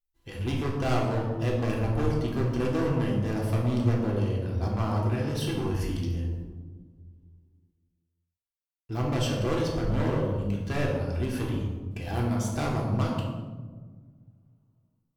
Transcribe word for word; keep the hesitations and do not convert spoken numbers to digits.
Enrico ottavo ebbe rapporti con tre donne della famiglia Bolena, la madre e le sue due figlie. L'ambasciatore spagnolo in Inghilterra riferì che Anna stava macchina